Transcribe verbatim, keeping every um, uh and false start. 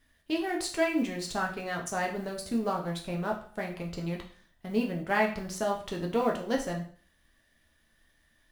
He heard strangers talking outside when those two loggers came up, Frank continued, and even dragged himself to the door to listen.